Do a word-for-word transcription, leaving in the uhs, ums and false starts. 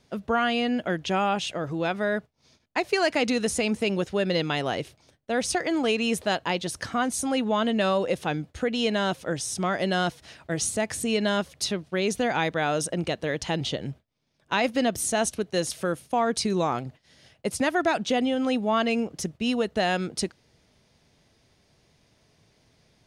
of Brian or Josh or whoever. I feel like I do the same thing with women in my life. There are certain ladies that I just constantly want to know if I'm pretty enough or smart enough or sexy enough to raise their eyebrows and get their attention. I've been obsessed with this for far too long. It's never about genuinely wanting to be with them, to